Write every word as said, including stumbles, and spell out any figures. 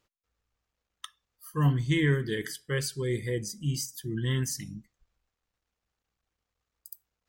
From here the expressway heads east through Lansing.